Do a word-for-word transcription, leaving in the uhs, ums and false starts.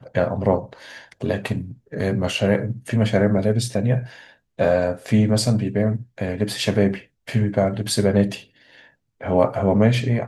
كأمراض. لكن آه، مشاريع في مشاريع ملابس تانية. آه، في مثلا بيبيع آه، لبس شبابي، في بيبيع لبس بناتي. هو هو ماشي،